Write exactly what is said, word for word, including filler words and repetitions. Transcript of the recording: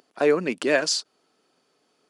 I only guess.